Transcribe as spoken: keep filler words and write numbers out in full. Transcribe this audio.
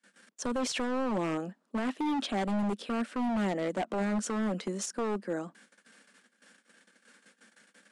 So they stroll along, laughing and chatting in the carefree manner that belongs alone to the schoolgirl.